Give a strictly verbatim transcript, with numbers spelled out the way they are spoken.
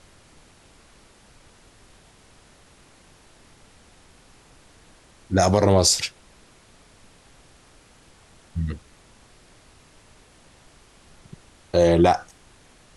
لا، بره مصر. مم. آه لا.